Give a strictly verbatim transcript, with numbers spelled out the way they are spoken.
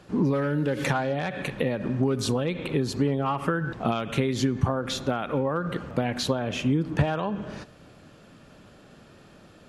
Learn to Kayak at Woods Lake is being offered. Uh, kazooparks.org backslash youth paddle.